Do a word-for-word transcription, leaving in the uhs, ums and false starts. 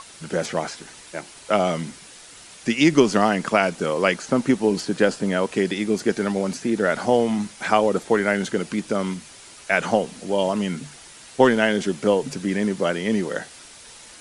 the best roster. Yeah. Um, the Eagles are ironclad, though. Like, some people are suggesting, okay, the Eagles get the number one seed or at home. How are the forty-niners going to beat them at home? Well, I mean, forty-niners are built to beat anybody anywhere.